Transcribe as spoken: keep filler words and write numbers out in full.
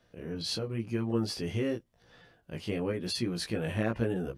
There's so many good ones to hit. I can't wait to see what's going to happen in the